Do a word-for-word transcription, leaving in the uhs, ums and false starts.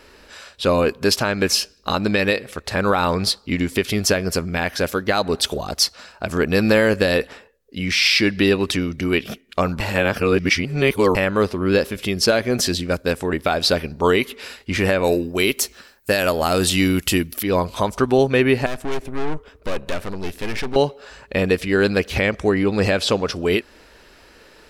So this time it's on the minute for ten rounds. You do fifteen seconds of max effort goblet squats. I've written in there that you should be able to do it on or hammer through that fifteen seconds because you've got that forty-five second break. You should have a weight that allows you to feel uncomfortable maybe halfway through, but definitely finishable. And if you're in the camp where you only have so much weight,